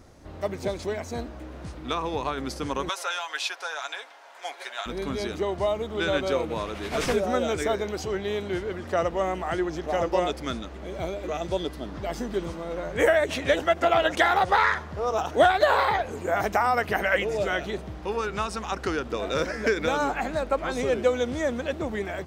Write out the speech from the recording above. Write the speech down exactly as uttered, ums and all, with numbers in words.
قبل كان شوي احسن؟ لا هو هاي مستمره، بس ايام الشتاء يعني ممكن يعني تكون زين. الجو بارد ولا الجو بارد. بس نتمنى الساده المسؤولين بالكهرباء، معالي وزير الكهرباء، راح نضل نتمنى راح نضل نتمنى. لا شو نقول لهم؟ ليش ليش بطلوا الكهرباء؟ ولا تعارك احنا عيد اكيد. هو لازم عركوا ويا الدوله. لا احنا طبعا هي الدوله منين؟ من عندنا وبينا.